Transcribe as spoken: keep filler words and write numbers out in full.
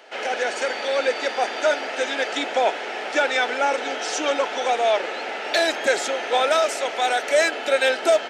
De hacer goles, que es bastante de un equipo, ya ni hablar de un solo jugador. Este es un golazo para que entre en el top